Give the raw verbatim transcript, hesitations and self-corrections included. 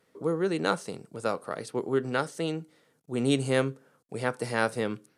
we're really nothing without Christ. We're, we're nothing. We need him. We have to have him.